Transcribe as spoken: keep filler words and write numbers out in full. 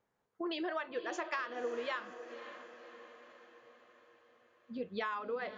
พรุ่งนี้เป็นวันหยุดราชการเธอรู้หรือยังหยุดยาวด้วย